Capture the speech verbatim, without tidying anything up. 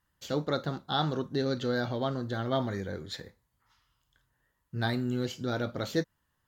સૌપ્રથમ આ મૃતદેહો જોયા હોવાનું જાણવા મળી રહ્યું છે. નાઇન ન્યૂઝ દ્વારા પ્રસિદ્ધ